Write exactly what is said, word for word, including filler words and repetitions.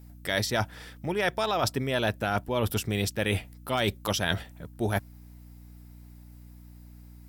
hyökkäisi. Ja mulla jäi palavasti mieleen tämä puolustusministeri Kaikkosen puhe